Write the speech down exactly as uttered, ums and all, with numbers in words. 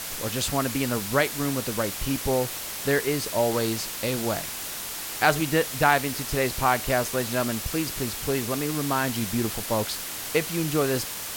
or just want to be in the right room with the right people, there is always a way. As we d- dive into today's podcast, ladies and gentlemen, please, please, please let me remind you, beautiful folks, if you enjoy this